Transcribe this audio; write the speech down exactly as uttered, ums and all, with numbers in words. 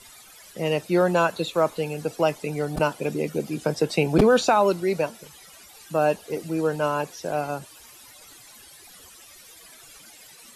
And if you're not disrupting and deflecting, you're not going to be a good defensive team. We were solid rebounding, but it, we were not uh,